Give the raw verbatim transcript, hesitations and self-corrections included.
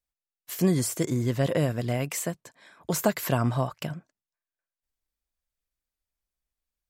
fnyste Iver överlägset och stack fram hakan.